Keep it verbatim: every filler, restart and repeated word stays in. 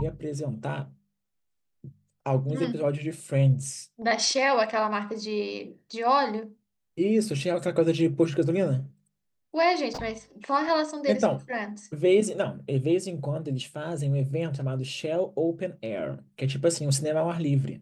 apresentar alguns Hum, episódios de Friends. da Shell, aquela marca de, de óleo? Isso, tinha aquela coisa de posto de gasolina. Ué, gente, mas qual a relação deles com Então, Friends? vez, não, de vez em quando eles fazem um evento chamado Shell Open Air, que é tipo assim, um cinema ao ar livre.